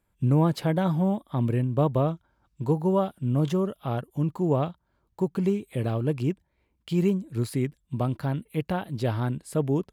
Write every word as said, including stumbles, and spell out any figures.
ᱱᱚᱣᱟ ᱪᱷᱟᱰᱟ ᱦᱚᱸ, ᱟᱢᱨᱮᱱ ᱵᱟᱵᱟᱼᱜᱚᱜᱚᱣᱟᱜ ᱱᱚᱡᱚᱨ ᱟᱨ ᱩᱱᱠᱩᱣᱟᱜ ᱠᱩᱠᱞᱤ ᱮᱲᱟᱣ ᱞᱟᱹᱜᱤᱫ ᱠᱤᱨᱤᱧ ᱨᱩᱥᱤᱫ ᱵᱟᱝᱠᱷᱟᱱ ᱮᱴᱟᱜ ᱡᱟᱦᱟᱸᱱ ᱥᱟᱹᱵᱩᱫᱽ